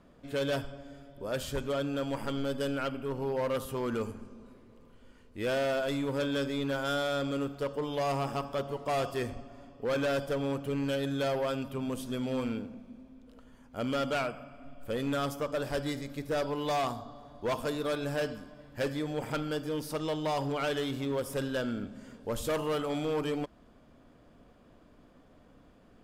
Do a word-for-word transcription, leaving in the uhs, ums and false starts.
له وأشهد أن محمدًا عبده ورسوله. يا أيها الذين آمنوا اتقوا الله حق تقاته ولا تموتن إلا وأنتم مسلمون. أما بعد، فإن أصدق الحديث كتاب الله، وخير الهدي هدي محمد صلى الله عليه وسلم، وشر الأمور